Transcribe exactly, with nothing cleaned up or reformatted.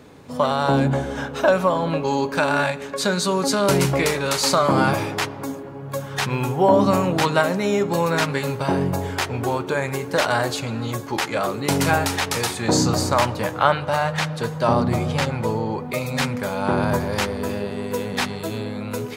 怀还放不开，承受着你给的伤害。我很无奈，你不能明白我对你的爱，请你不要离开。也许是上天安排，这到底应不应该？